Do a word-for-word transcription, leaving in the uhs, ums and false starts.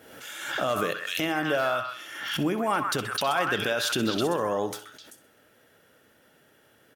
of it. And uh, we want to buy the best in the world.